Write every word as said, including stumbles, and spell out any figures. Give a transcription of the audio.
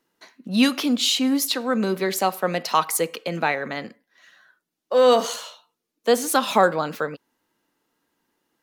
You can choose to remove yourself from a toxic environment. Ugh, this is a hard one for me.